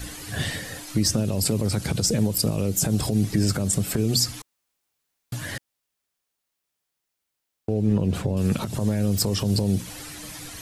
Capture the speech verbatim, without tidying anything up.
wie Snyder auch selber gesagt hat, das emotionale Zentrum dieses ganzen Films. Und von Aquaman und so schon so ein